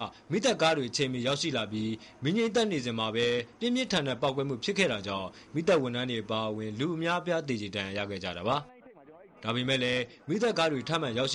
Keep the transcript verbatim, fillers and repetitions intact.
မိသက်ကားတွေချိန်မီရောက်ရှိလာပြီးမင်းငိမ့်တက်နေစဉ်မှာပဲပြင်းပြင်းထန်ထန်ပောက်ကွဲမှုဖြစ်ခဲ့တာကြောင့်မိသက်ဝန်ထမ်းတွေပါဝင်လူအများအပြားတည်ကြည်တန်ရခဲ့ကြတာပါဒါပေမဲ့လည်းမိသက်ကားတွေထပ်မံရောက်